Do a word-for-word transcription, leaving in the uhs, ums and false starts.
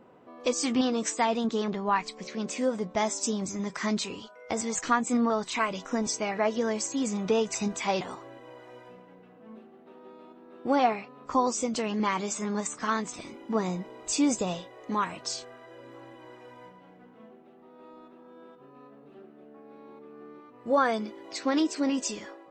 It should be an exciting game to watch between two of the best teams in the country, as Wisconsin will try to clinch their regular season Big Ten title. Where? Kohl Center in Madison, Wisconsin. When? Tuesday, March first, twenty twenty-two.